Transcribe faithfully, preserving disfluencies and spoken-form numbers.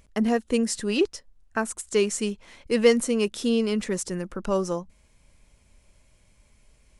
And have things to eat? asked Stacy, evincing a keen interest in the proposal.